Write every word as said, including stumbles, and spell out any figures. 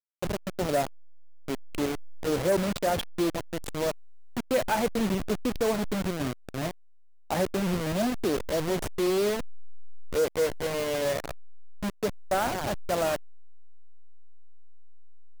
para concordar. Porque eu realmente acho que uma pessoa... Porque arrependimento, o que é o arrependimento, né? Arrependimento é você é, é, é, consertar aquela